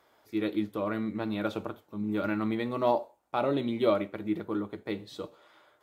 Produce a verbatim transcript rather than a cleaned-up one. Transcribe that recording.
il Toro in maniera soprattutto migliore. Non mi vengono parole migliori per dire quello che penso.